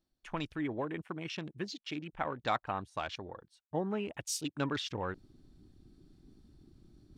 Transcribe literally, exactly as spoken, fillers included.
twenty-three award information, visit j d power dot com slash awards. Only at Sleep Number stores.